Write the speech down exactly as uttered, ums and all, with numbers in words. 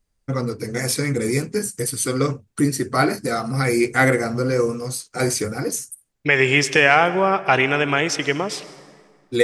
Cuando tengas esos ingredientes, esos son los principales, ya vamos a ir agregándole unos adicionales. Me dijiste agua, harina de maíz y qué más.